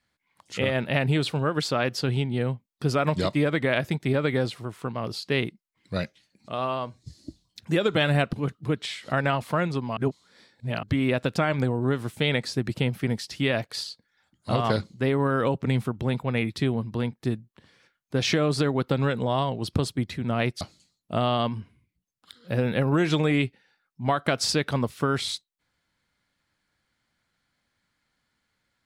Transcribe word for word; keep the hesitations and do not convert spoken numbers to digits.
Sure. And and he was from Riverside, so he knew. Because I don't yep. think the other guy, I think the other guys were from out of state. Right. Um, the other band I had, which are now friends of mine, yeah, be at the time they were River Phoenix, they became Phoenix T X. Okay. Um, they were opening for Blink one eighty-two when Blink did the shows there with Unwritten Law. It was supposed to be two nights. Um, and, and originally, Mark got sick on the first